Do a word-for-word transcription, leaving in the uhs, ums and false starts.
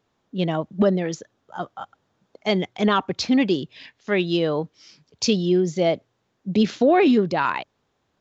you know, when there's a, a, an an opportunity for you to use it before you die.